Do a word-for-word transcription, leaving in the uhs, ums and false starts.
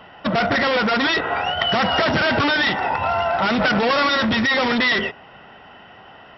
పత్రికల్లో చదివి కక్కచ్చినట్టున్నది. అంత ఘోరమైన బిజీగా ఉండి